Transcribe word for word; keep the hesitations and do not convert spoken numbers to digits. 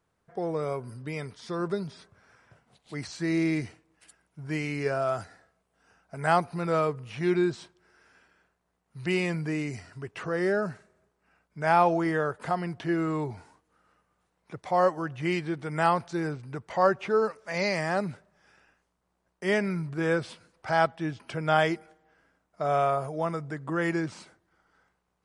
Of being servants, we see the uh, announcement of Judas being the betrayer. Now we are coming to the part where Jesus announces departure, and in this passage tonight, uh, one of the greatest